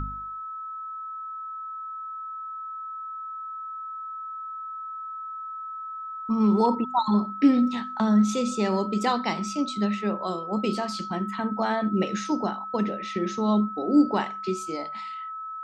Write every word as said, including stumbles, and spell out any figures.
嗯，我比较，嗯，谢谢。我比较感兴趣的是，呃，我比较喜欢参观美术馆或者是说博物馆这些。